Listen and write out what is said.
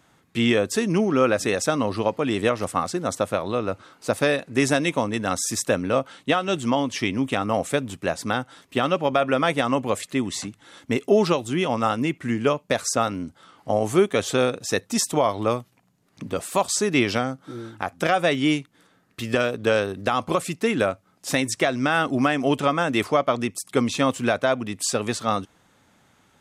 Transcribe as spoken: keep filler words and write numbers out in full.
Puis, euh, tu sais, nous, là, la C S N, on ne jouera pas les vierges offensées dans cette affaire-là. Là. Ça fait des années qu'on est dans ce système-là. Il y en a du monde chez nous qui en ont fait du placement, puis il y en a probablement qui en ont profité aussi. Mais aujourd'hui, on n'en est plus là, personne. On veut que ce, cette histoire-là de forcer des gens mmh. à travailler, puis de, de, d'en profiter, là, syndicalement ou même autrement, des fois par des petites commissions en dessous de la table ou des petits services rendus.